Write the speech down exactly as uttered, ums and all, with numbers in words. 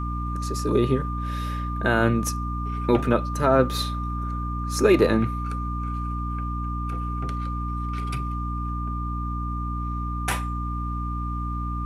That's just the way here. And open up the tabs, slide it in.